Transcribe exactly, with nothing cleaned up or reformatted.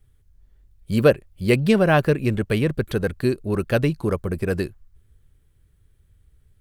இவர் யக்ஞவராகர் என்று பெயர் பெற்றதற்கு ஒரு கதை கூறப்படுகிறது.